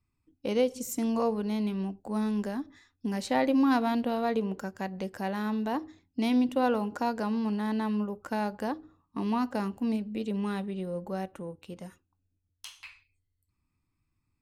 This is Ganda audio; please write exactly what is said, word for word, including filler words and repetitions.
era ekisinga obunene mu ggwanga nga kyalimu abantu abali mu kakadde kalamba n'emitwalo nkaaga mu munaana mu lukaaga omwaka nkumi bbiri mu abiri we gwatuukira.